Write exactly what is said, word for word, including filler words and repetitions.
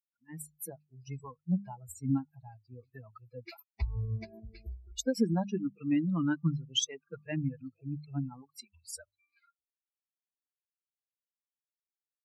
meseca uživo na talasima Radio Beograda dva. Šta se značajno promenilo nakon završetka premijernog emitovanja ovog ciklusa?